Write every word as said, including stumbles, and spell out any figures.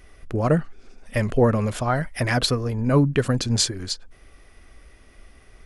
water and pour it on the fire, and absolutely no difference ensues.